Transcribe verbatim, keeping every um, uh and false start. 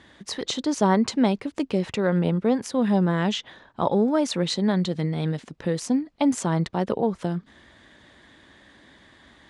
which are designed to make of the gift a remembrance or homage, are always written under the name of the person and signed by the author.